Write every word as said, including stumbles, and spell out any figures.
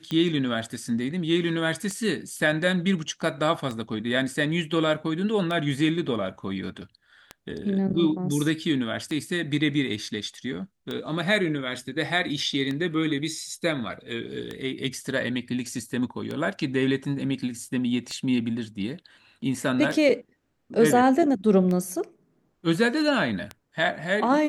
Yale Üniversitesi'ndeydim. Yale Üniversitesi senden bir buçuk kat daha fazla koydu. Yani sen yüz dolar koyduğunda onlar yüz elli dolar koyuyordu. Ee, bu İnanılmaz. buradaki üniversite ise birebir eşleştiriyor. Ee, ama her üniversitede, her iş yerinde böyle bir sistem var. Ee, e, ekstra emeklilik sistemi koyuyorlar ki devletin emeklilik sistemi yetişmeyebilir diye. İnsanlar, Peki evet. özelde ne durum nasıl? Özelde de aynı. Her her Aynı